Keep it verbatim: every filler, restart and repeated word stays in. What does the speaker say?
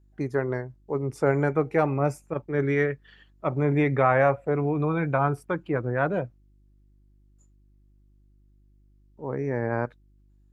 Teacher ने, उन sir ने तो क्या मस्त अपने लिए अपने लिए गाया, फिर वो उन्होंने डांस तक किया था, याद है? वही है यार।